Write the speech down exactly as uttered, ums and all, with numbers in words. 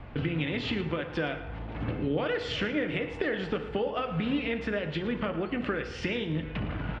being an issue, but uh, what a string of hits there. Just a full up B into that Jigglypuff looking for a sing.